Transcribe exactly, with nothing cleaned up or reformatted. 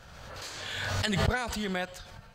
En ik praat hier met